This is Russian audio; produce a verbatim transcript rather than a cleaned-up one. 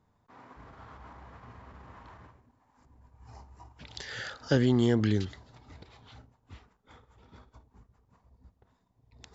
о вине блин